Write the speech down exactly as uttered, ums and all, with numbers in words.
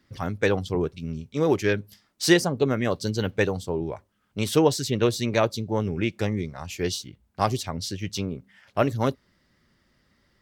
讨厌被动收入的定义，因为我觉得世界上根本没有真正的被动收入啊，你所有事情都是应该要经过努力耕耘啊、学习，然后去尝试去经营，然后你可能会